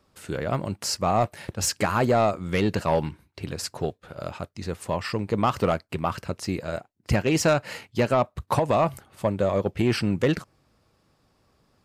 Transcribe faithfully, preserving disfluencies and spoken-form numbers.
für, ja. Und zwar das Gaia-Weltraumteleskop äh, hat diese Forschung gemacht oder gemacht hat sie äh, Teresa Jarabkova von der Europäischen Weltraum